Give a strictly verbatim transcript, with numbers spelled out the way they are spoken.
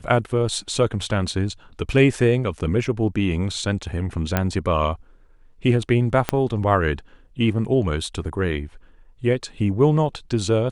adverse circumstances, the plaything of the miserable beings sent to him from Zanzibar. He has been baffled and worried, even almost to the grave. Yet he will not desert